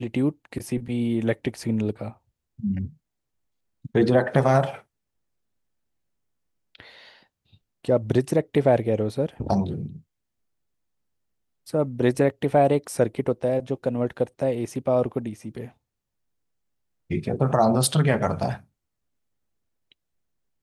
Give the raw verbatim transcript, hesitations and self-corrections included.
Amplitude किसी भी electric signal का। Bridge rectifier. क्या ब्रिज रेक्टिफायर कह रहे हो सर? हाँ जी। सर ब्रिज रेक्टिफायर एक सर्किट होता है जो कन्वर्ट करता है एसी पावर को डीसी पे। ठीक है, तो ट्रांजिस्टर क्या करता है?